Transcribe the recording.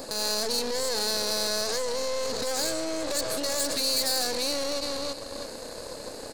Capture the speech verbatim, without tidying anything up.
ماء فأنبتنا فيها من